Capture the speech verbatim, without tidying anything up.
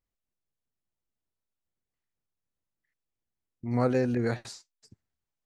امال ايه اللي بيحصل؟